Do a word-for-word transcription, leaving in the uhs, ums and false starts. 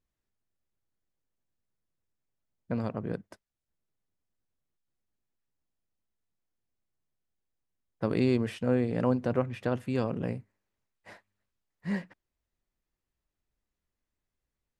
يا نهار ابيض. طب ايه، مش ناوي انا وانت نروح نشتغل فيها ولا ايه؟